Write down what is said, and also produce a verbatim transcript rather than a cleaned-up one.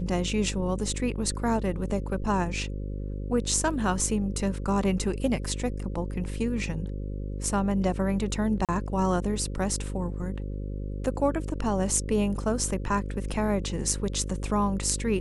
As usual, the street was crowded with equipage, which somehow seemed to have got into inextricable confusion, some endeavoring to turn back while others pressed forward, the court of the palace being closely packed with carriages which the thronged street